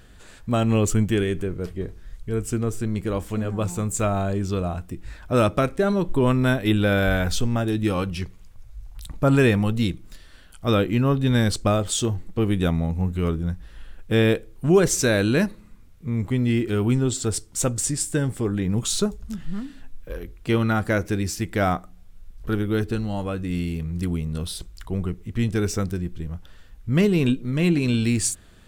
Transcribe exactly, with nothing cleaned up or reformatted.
ma non lo sentirete perché grazie ai nostri microfoni no. abbastanza isolati. Allora, partiamo con il sommario di oggi. Parleremo di, allora, in ordine sparso, poi vediamo con che ordine, eh, W S L, quindi eh, Windows Subsystem for Linux, uh-huh. eh, che è una caratteristica, tra virgolette, nuova di, di Windows, comunque il più interessante di prima. Mailing, mailing list